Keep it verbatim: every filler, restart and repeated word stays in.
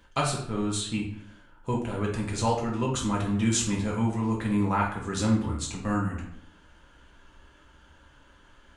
I suppose he hoped I would think his altered looks might induce me to overlook any lack of resemblance to Bernard.